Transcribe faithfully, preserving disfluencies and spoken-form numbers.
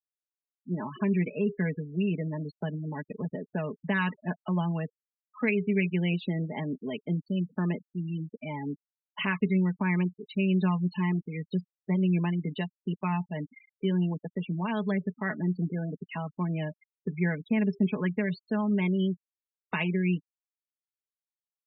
you know, one hundred acres of weed and then just flooding the market with it. So that, uh, along with crazy regulations and like insane permit fees and packaging requirements that change all the time. So you're just spending your money to just keep off and dealing with the Fish and Wildlife Department and dealing with the California, the Bureau of Cannabis Control. Like there are so many spidery